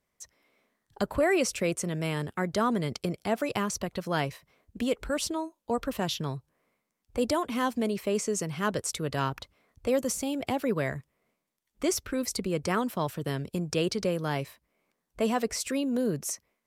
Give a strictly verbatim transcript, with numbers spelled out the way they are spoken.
Aquarius traits in a man are dominant in every aspect of life, be it personal or professional. They don't have many faces and habits to adopt. They are the same everywhere. This proves to be a downfall for them in day-to-day life. They have extreme moods.